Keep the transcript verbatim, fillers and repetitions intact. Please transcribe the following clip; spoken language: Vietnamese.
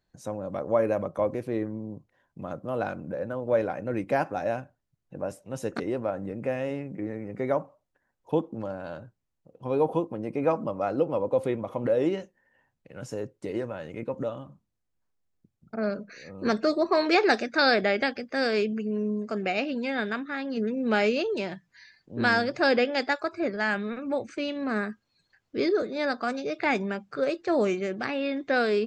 xong rồi bà quay ra bà coi cái phim mà nó làm để nó quay lại, nó recap lại á, thì bà nó sẽ chỉ vào những cái những cái góc khuất mà không phải góc khuất mà những cái góc mà bà lúc mà bà coi phim mà không để ý á, thì nó sẽ chỉ vào những cái góc đó. Ờ. Mà Ừ. tôi cũng không biết là cái thời đấy là cái thời mình còn bé, hình như là năm hai nghìn mấy ấy nhỉ. Mà Ừ. cái thời đấy người ta có thể làm bộ phim mà ví dụ như là có những cái cảnh mà cưỡi chổi rồi bay lên trời